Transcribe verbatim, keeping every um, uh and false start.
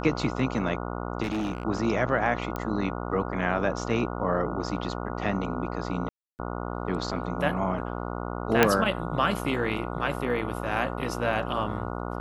gets you thinking, like, did he was he ever actually truly broken out of that state, or was he just pretending because he knew there was something that, going on? Or, that's my my theory. My theory with that is that um,